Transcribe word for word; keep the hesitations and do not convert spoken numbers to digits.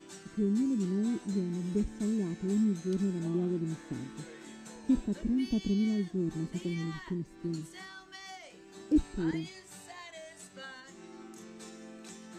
che ognuno di noi viene bersagliato ogni giorno da migliaia di messaggi, circa trentatremila al giorno secondo le ultime stime. Eppure,